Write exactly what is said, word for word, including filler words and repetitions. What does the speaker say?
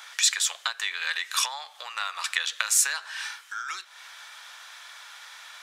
puisqu'elles sont intégrées à l'écran. On a un marquage Acer. Le